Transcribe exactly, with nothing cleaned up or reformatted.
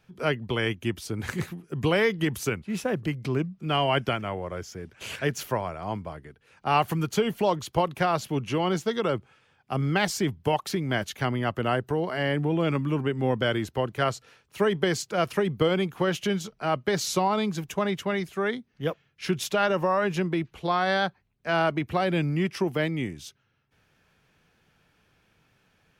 Uh, Blair Gibson. Blair Gibson. Did you say Big Glib? No, I don't know what I said. It's Friday. I'm buggered. Uh, from the Two Flogs podcast will join us. They've got a, a massive boxing match coming up in April, and we'll learn a little bit more about his podcast. Three best, uh, three burning questions. Uh, best signings of twenty twenty-three. Yep. Should State of Origin be player uh, be played in neutral venues?